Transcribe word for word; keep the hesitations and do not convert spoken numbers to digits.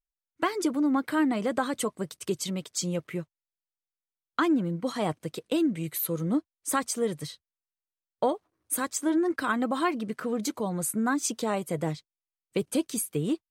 Bence bunu makarnayla daha çok vakit geçirmek için yapıyor. Annemin bu hayattaki en büyük sorunu saçlarıdır. O, saçlarının karnabahar gibi kıvırcık olmasından şikayet eder ve tek isteği